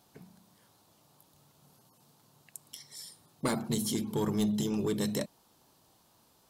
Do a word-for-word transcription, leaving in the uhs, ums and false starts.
បាទនេះជាព័ត៌មានទីមួយដែល